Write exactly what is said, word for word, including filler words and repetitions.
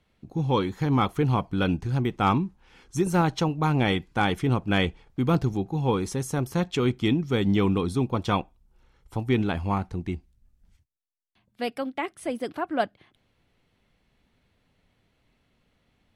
Quốc hội khai mạc phiên họp lần thứ hai mươi tám. Diễn ra trong ba ngày tại phiên họp này, Ủy ban Thường vụ Quốc hội sẽ xem xét cho ý kiến về nhiều nội dung quan trọng. Phóng viên Lại Hoa thông tin. Về công tác xây dựng pháp luật,